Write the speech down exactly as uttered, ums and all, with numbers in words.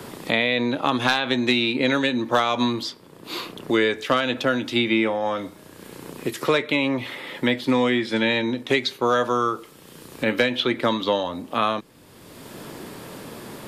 and I'm having the intermittent problems with trying to turn the T V on. It's clicking, makes noise, and then it takes forever and eventually comes on. Um,